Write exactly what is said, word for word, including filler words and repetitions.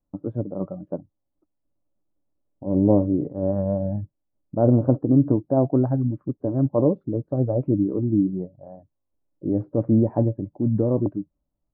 خمستاشر درجة مثلا. والله آه بعد ما دخلت نمت وبتاع وكل حاجة المفروض تمام خلاص، لقيت صاحبي بعت لي بيقول لي يا اسطى في حاجة في الكود ضربت